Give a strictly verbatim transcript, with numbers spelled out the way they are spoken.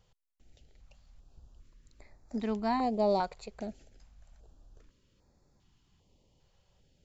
другая галактика